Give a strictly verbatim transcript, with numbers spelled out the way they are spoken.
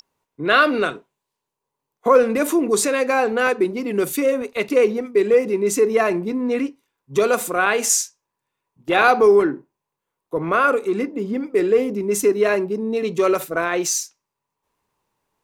namnal hol ndefungu Sénégal naaɓe njiɗi no feewi ete yimɓe leydi Nigeria ginniri jollof rice jaabawol ko maaro e liɗɗi yimɓe leydi Nigeria ginniri jollof rice